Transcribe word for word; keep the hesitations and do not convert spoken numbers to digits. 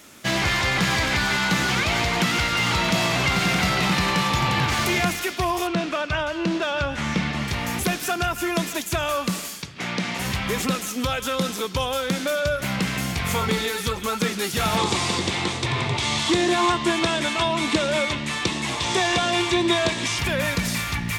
Die Erstgeborenen waren anders, selbst danach fiel uns nichts auf. Wir pflanzten weiter unsere Bäume, Familie sucht man sich nicht aus. Jeder hatte einen Onkel, der allen Dinge gesteht.